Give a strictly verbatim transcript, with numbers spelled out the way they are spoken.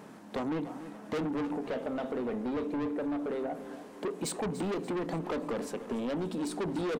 तो हमें ten volt को क्या करना पड़ेगा, डीएक्टिवेट करना पड़ेगा। तो इसको डीएक्टिवेट हम कब कर सकते हैं, यानी कि इसको डी